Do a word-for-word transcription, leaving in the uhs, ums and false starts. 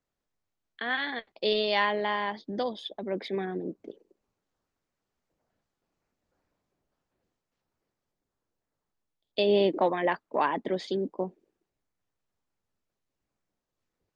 Ah, eh, a las dos aproximadamente. Eh, como a las cuatro o cinco.